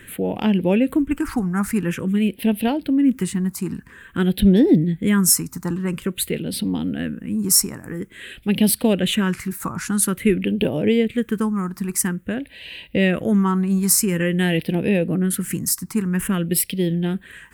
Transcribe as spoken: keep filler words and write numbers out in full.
få allvarliga komplikationer av fillers, om man, framförallt om man inte känner till anatomin i ansiktet eller den kroppsdelen som man eh, injicerar i. Man kan skada kärltillförseln så att huden dör i ett litet område till exempel. Eh, om man injicerar i närheten av ögonen så finns det till och med fall beskrivna